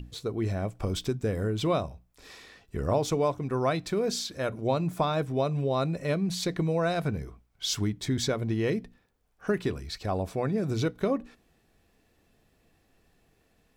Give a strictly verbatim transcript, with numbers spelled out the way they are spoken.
that we have posted there as well. You're also welcome to write to us at one five one one M Sycamore Avenue, Suite two seventy-eight, Hercules, California, the zip code